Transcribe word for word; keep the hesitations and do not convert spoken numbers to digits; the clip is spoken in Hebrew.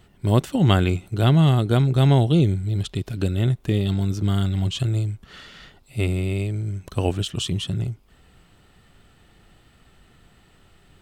מאוד פורמלי, גם, גם, גם ההורים, אמא שלי הייתה גננת המון זמן, המון שנים, קרוב ל-שלושים שנים.